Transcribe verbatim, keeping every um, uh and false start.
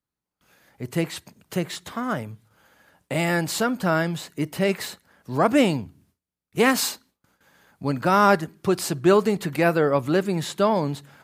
It takes takes time, and sometimes it takes rubbing. Yes, when God puts a building together of living stones,